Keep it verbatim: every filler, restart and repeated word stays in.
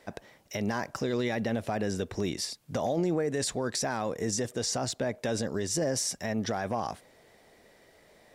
and not clearly identified as the police. The only way this works out is if the suspect doesn't resist and drive off.